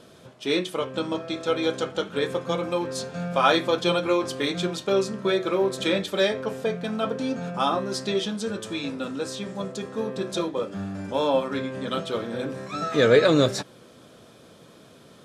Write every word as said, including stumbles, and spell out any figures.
Change Froctum up the Turry at Doctor Grey for Curran Notes, five for John Roads, Peacham Spills and Quaker Roads, change for Ecclefechan and Aberdeen, all the stations in between, unless you want to go to Toba. Oh, Ricky, you're not joining in. Yeah, right, I'm not.